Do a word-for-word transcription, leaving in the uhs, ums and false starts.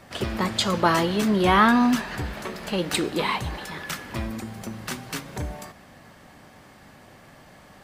Kita cobain yang keju ya ini.